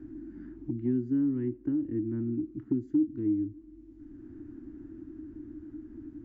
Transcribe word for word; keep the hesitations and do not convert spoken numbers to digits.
Gyoza, raita, and Nanakusa Gayu.